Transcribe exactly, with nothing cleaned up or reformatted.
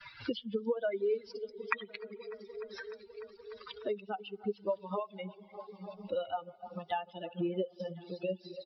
This was the word I used. I think it's actually a piece of old mahogany, but um, my dad said I could use it, so we're good.